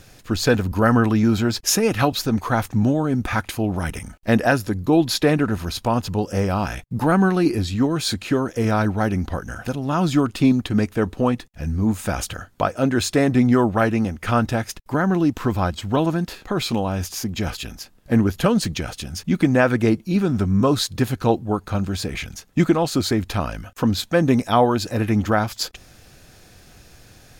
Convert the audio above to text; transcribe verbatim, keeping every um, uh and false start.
percent of Grammarly users say it helps them craft more impactful writing. And as the gold standard of responsible A I, Grammarly is your secure A I writing partner that allows your team to make their point and move faster. By understanding your writing and context, Grammarly provides relevant, personalized suggestions. And with Tone Suggestions, you can navigate even the most difficult work conversations. You can also save time, from spending hours editing drafts